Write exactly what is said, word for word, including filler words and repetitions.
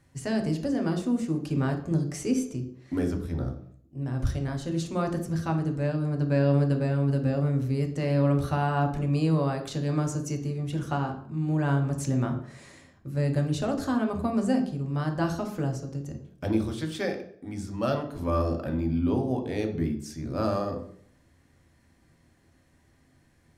בסרט יש בזה משהו שהוא כמעט נרקסיסטי. מאיזה בחינה? מהבחינה של לשמוע את עצמך מדבר ומדבר ומדבר ומדבר ומביא את עולמך הפנימי או ההקשרים האסוציאטיביים שלך מול המצלמה. וגם לשאול אותך על המקום הזה, כאילו מה הדחף לעשות את זה? אני חושב שמזמן כבר אני לא רואה ביצירה